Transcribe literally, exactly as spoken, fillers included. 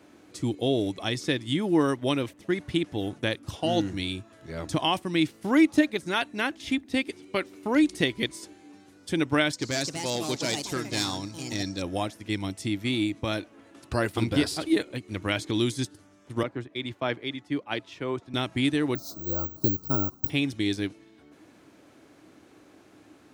too old. I said you were one of three people that called mm. me yeah. to offer me free tickets, not not cheap tickets, but free tickets to Nebraska basketball, basketball which I, I turned down, down and uh, watched the game on T V. But it's probably for the best. Uh, yeah, like Nebraska loses to Rutgers eighty-five eighty-two. I chose to not be there, which yeah, kind of pains me as a